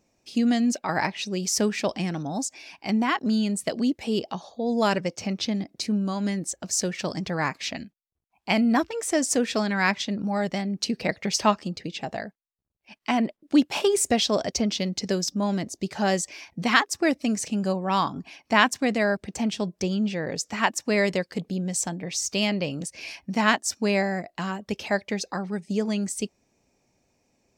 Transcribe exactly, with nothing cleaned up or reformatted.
Humans are actually social animals, and that means that we pay a whole lot of attention to moments of social interaction. And nothing says social interaction more than two characters talking to each other. And we pay special attention to those moments because that's where things can go wrong. That's where there are potential dangers. That's where there could be misunderstandings. That's where uh, the characters are revealing secrets.